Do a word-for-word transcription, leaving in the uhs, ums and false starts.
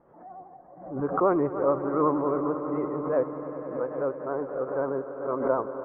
The cornice of the room were mostly intact, but showed signs of damage from down.